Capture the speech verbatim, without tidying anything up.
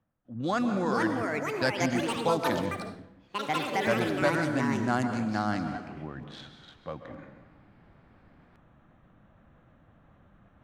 One word, One word that can be spoken that is better, that is better than ninety-nine words spoken.